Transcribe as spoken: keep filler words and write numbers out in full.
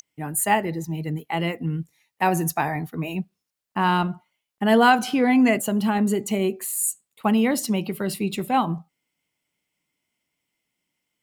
on set. It is made in the edit. And that was inspiring for me. Um, and I loved hearing that sometimes it takes twenty years to make your first feature film.